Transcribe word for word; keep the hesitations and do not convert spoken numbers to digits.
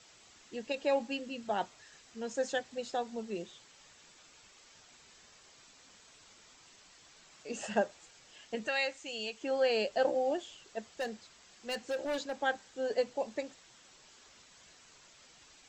E o que é que é o bibimbap? Não sei se já comeste alguma vez. Exato. Então é assim, aquilo é arroz, é, portanto, metes arroz na parte, é co- tem que